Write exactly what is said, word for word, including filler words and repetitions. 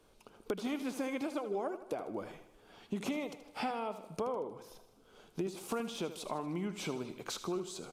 But James is saying it doesn't work that way. You can't have both. These friendships are mutually exclusive.